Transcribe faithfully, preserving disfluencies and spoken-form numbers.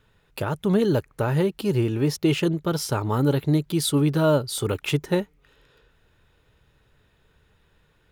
क्या तुम्हें लगता है कि रेलवे स्टेशन पर सामान रखने की सुविधा सुरक्षित है?